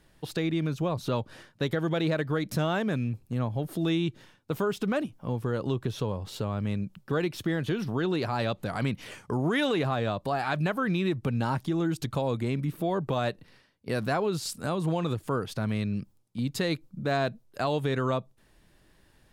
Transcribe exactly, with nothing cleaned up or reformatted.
Stadium as well. So I think everybody had a great time, and you know, hopefully the first of many over at Lucas Oil. So I mean, great experience. It was really high up there. I mean, really high up. Like, I've never needed binoculars to call a game before, but yeah, that was that was one of the first. I mean, you take that elevator up